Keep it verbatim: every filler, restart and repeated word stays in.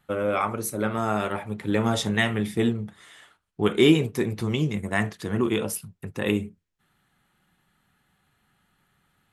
آه، عمرو سلامة راح مكلمها عشان نعمل فيلم. وايه انت انتوا مين يا جدعان؟ انتوا بتعملوا ايه اصلا؟ انت ايه؟